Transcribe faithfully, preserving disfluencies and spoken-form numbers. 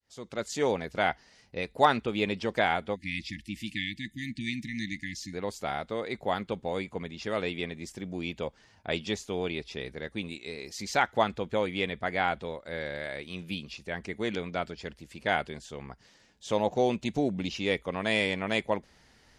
Sottrazione tra eh, quanto viene giocato, che è certificato, e quanto entra nelle casse dello Stato e quanto poi, come diceva lei, viene distribuito ai gestori, eccetera. Quindi eh, si sa quanto poi viene pagato eh, in vincite, anche quello è un dato certificato, insomma. Sono conti pubblici, ecco, non è, non è qualcosa...